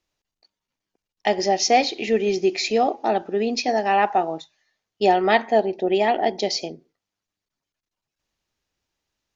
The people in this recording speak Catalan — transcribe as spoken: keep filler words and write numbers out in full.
Exerceix jurisdicció a la província de Galápagos i al mar territorial adjacent.